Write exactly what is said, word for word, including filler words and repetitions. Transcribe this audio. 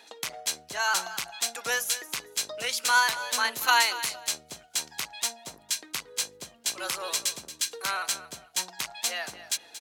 Ja, du bist nicht mal mein Feind. Oder so. Ah. Yeah.